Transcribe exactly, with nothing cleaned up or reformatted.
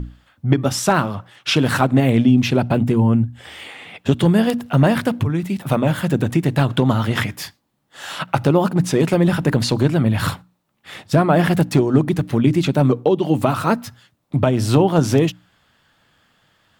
בבשר של אחד מהאלים של הפנתיאון. זאת אומרת, המערכת הפוליטית והמערכת הדתית הייתה אותו מערכת. אתה לא רק מציית למלך, אתה גם סוגד למלך. זה המערכת התיאולוגית הפוליטית שהייתה מאוד רווחת באזור הזה.